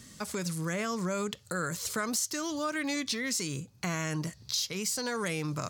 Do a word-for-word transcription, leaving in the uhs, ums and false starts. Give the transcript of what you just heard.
Off with Railroad Earth from Stillwater, New Jersey, and Chasing a Rainbow.